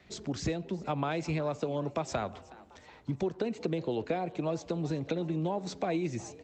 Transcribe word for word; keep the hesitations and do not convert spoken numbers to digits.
por cento a mais em relação ao ano passado. Importante também colocar que nós estamos entrando em novos países